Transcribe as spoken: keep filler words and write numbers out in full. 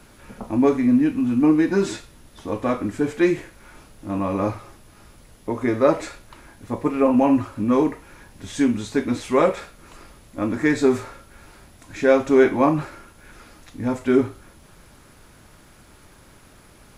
I'm working in newtons and millimeters, so I'll type in fifty and I'll uh, OK that. If I put it on one node, it assumes its thickness throughout. And in the case of shell two eighty-one, you have to